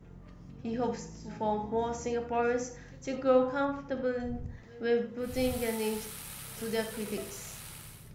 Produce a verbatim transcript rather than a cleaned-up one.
He hopes for more Singaporeans to grow comfortable with putting their names to their critics.